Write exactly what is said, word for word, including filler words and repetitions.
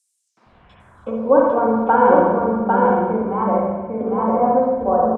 It's what one finds, one finds, cinematic, cinematic, ever was.